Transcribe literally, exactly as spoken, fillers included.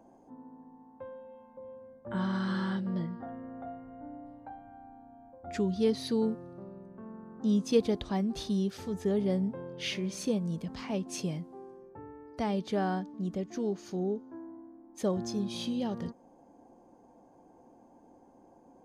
阿们。主耶稣，你借着团体负责人实现你的派遣，带着你的祝福走进需要的